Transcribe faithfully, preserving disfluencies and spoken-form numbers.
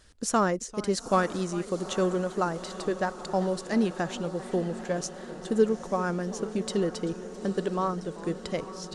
Besides, it is quite easy for the children of light to adapt almost any fashionable form of dress to the requirements of utility and the demands of good taste.